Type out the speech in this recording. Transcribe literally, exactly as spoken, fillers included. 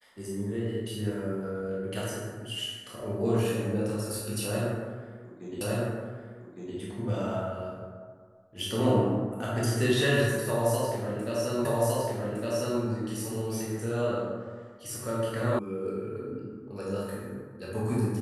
Les émigrés et puis, heu, le quartier. Je tra en gros, je suis animateur socio-culturel OK. culturel OK. et du coup, bah, justement, mmh, à petite échelle, j'essaie de faire en sorte que, bah, les personnes faire en sorte que, bah, les personnes de qui sont dans mon secteur, heu, qui sont quand même qui quand même, hem, on va dire qu'il y a beaucoup de